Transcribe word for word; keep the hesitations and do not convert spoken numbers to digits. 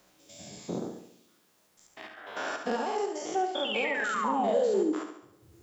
давай решать проблему почему бьется